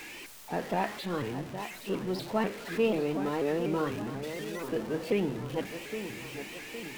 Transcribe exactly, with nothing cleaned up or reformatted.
At that time, it was quite clear in my own mind that the thing had